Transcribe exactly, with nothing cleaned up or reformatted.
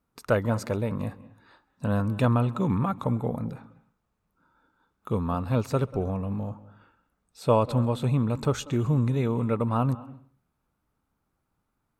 där ganska länge när en gammal gumma kom gående. Gumman hälsade på honom och sa att hon var så himla törstig och hungrig och undrade om han...